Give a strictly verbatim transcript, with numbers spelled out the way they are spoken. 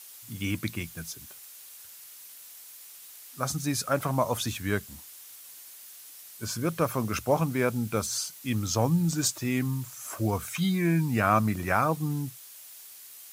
je begegnet sind. Lassen Sie es einfach mal auf sich wirken. Es wird davon gesprochen werden, dass im Sonnensystem vor vielen Jahrmilliarden